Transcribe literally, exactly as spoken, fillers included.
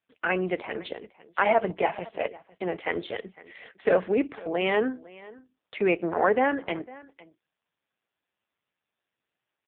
I need attention. I have a deficit in attention. So if we plan to ignore them and